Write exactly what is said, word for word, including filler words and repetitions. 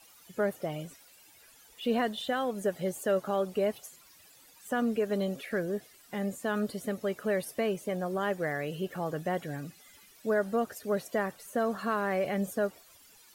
Birthdays. She had shelves of his so-called gifts, some given in truth, and some to simply clear space in the library he called a bedroom, where books were stacked so high and so